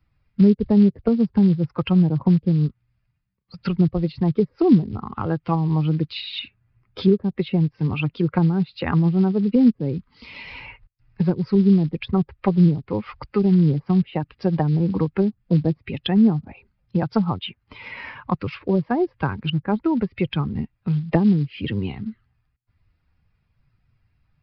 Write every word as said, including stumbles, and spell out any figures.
No i pytanie, kto zostanie zaskoczony rachunkiem, trudno powiedzieć na jakie sumy, no ale to może być kilka tysięcy, może kilkanaście, a może nawet więcej za usługi medyczne od podmiotów, które nie są w siatce danej grupy ubezpieczeniowej. I o co chodzi? Otóż w U S A jest tak, że każdy ubezpieczony w danej firmie